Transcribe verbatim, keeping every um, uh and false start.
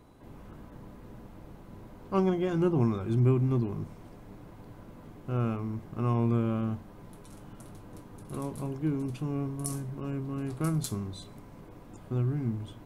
I'm going to get another one of those and build another one. Um, and I'll, uh, I'll, I'll give them to my, my, my grandsons for their rooms.